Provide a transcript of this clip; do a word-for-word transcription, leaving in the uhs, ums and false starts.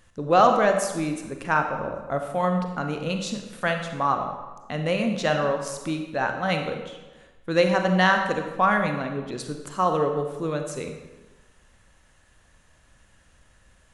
The well-bred Swedes of the capital are formed on the ancient French model, and they in general speak that language, for they have a knack at acquiring languages with tolerable fluency.